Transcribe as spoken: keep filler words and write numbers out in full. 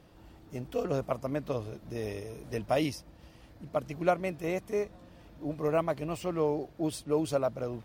en todos los departamentos de, del país, y particularmente este, un programa que no solo us, lo usa la,